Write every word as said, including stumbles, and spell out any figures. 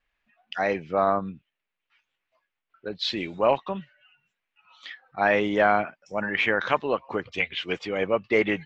I've, um, let's see, welcome. I uh, wanted to share a couple of quick things with you. I've updated